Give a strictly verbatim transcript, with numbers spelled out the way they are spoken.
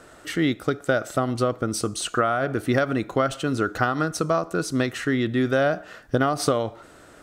Make sure you click that thumbs up and subscribe. If you have any questions or comments about this, make sure you do that. And also,